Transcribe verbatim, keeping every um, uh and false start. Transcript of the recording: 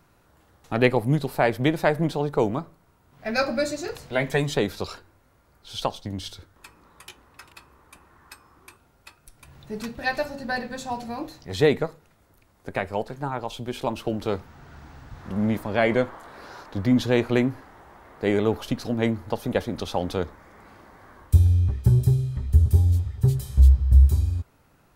Nou, ik denk over een minuut of vijf. Binnen vijf minuten zal hij komen. En welke bus is het? Lijn tweeënzeventig. Dat is de stadsdienst. Vindt u het prettig dat u bij de bushalte woont? Jazeker. Daar kijken we altijd naar als de bus langskomt. De manier van rijden, de dienstregeling, de hele logistiek eromheen. Dat vind ik juist interessant.